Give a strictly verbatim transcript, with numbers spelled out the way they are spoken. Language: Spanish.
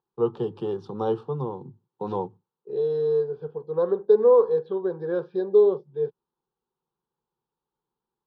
¿Pero qué, qué es? ¿Un iPhone o, o no? Eh, desafortunadamente no, eso vendría siendo de